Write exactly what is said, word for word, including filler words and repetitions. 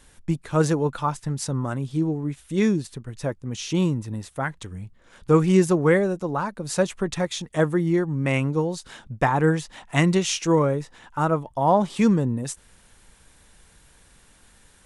Because it will cost him some money, he will refuse to protect the machines in his factory, though he is aware that the lack of such protection every year mangles, batters, and destroys out of all humanness